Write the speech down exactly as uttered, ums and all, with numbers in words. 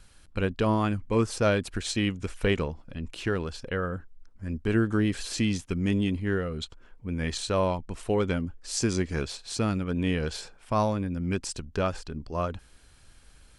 But at dawn, both sides perceived the fatal and cureless error, and bitter grief seized the minion heroes when they saw before them Cyzicus, son of Aeneas, fallen in the midst of dust and blood.